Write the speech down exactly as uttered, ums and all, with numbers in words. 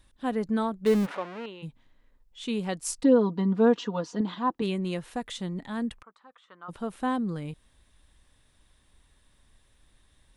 Had it not been for me, she had still been virtuous and happy in the affection and protection of her family.